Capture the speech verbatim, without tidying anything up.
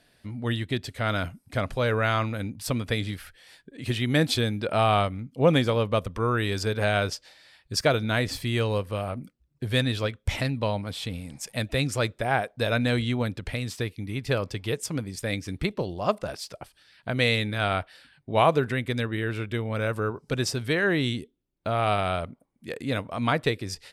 where you get to kind of kind of play around and some of the things you've, because you mentioned um, one of the things I love about the brewery is it has, it's got a nice feel of uh, vintage like pinball machines and things like that, that I know you went to painstaking detail to get some of these things, and people love that stuff. I mean, uh, while they're drinking their beers or doing whatever, but it's a very, uh, you know, my take is